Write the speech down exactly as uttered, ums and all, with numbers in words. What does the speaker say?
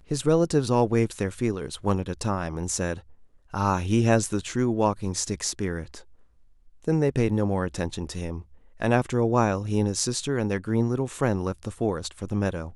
His relatives all waved their feelers one at a time and said, "Ah, he has the true walking stick spirit." Then they paid no more attention to him, and after a while he and his sister and their green little friend left the forest for the meadow.